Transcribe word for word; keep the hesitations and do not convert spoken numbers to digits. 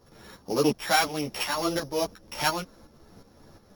a little traveling calendar book, calendar